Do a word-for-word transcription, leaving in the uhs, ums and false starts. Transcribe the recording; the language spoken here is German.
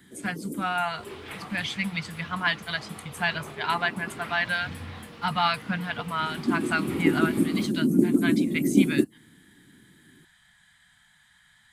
ist halt super, super erschwinglich und wir haben halt relativ viel Zeit. Also wir arbeiten halt zwar beide, aber können halt auch mal einen Tag sagen, okay, jetzt arbeiten wir nicht und dann sind halt relativ flexibel.